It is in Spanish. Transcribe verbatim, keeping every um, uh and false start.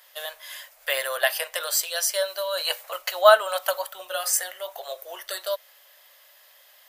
pero la gente lo sigue haciendo y es porque igual uno está acostumbrado a hacerlo como culto y todo.